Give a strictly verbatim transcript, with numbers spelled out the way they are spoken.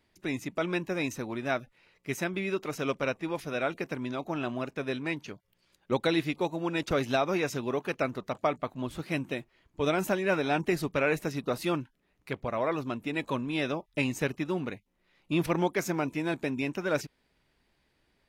principalmente de inseguridad, que se han vivido tras el operativo federal que terminó con la muerte del Mencho. Lo calificó como un hecho aislado y aseguró que tanto Tapalpa como su gente podrán salir adelante y superar esta situación, que por ahora los mantiene con miedo e incertidumbre. Informó que se mantiene al pendiente de la situación